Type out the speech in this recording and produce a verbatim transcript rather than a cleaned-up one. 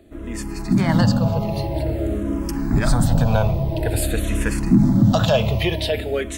He's fifty. Yeah, let's go for fifty. Yeah. So if you can um, give us fifty fifty. Okay, computer take away